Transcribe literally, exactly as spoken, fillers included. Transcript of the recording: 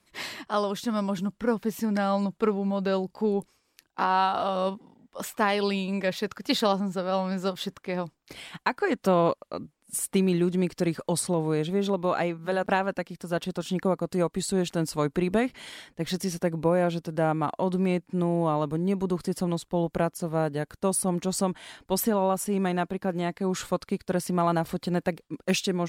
ale už tam má možno profesionálnu prvú modelku a uh, styling a všetko. Tešila som sa veľmi zo všetkého. Ako je to s tými ľuďmi, ktorých oslovuješ, vieš, lebo aj veľa práve takýchto začiatočníkov, ako ty opisuješ ten svoj príbeh, tak všetci sa tak boja, že teda ma odmietnú, alebo nebudú chcieť so mnou spolupracovať a kto som, čo som. Posielala si im aj napríklad nejaké už fotky, ktoré si mala nafotené, tak ešte možno